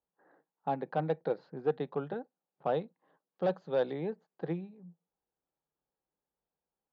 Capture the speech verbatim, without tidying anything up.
and conductors Z equal to five. Flux value is three